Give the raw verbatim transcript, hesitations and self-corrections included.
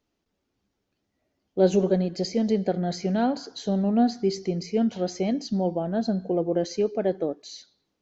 Les organitzacions internacionals són unes distincions recents molt bones en col·laboració per a tots.